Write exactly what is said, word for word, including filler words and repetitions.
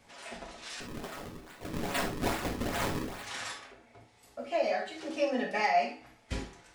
Okay, our chicken came in a bag.